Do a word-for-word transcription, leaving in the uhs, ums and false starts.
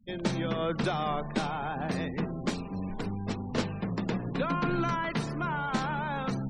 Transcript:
In your dark eyes, dawnlight smile